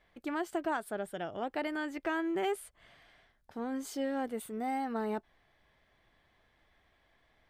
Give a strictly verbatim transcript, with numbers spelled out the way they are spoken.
できましたが、そろそろお別れの時間です。今週はですね、まあやっ